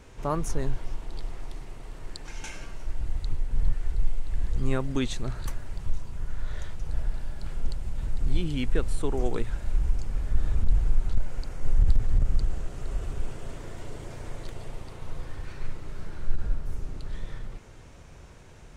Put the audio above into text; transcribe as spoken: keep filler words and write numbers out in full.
станции. Необычно. Египет суровый.